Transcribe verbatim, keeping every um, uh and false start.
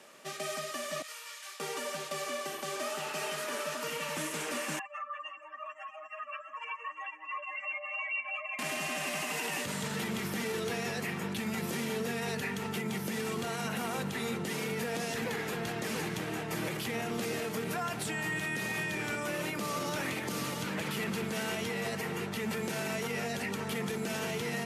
Can't deny it, can't deny it, can't deny it.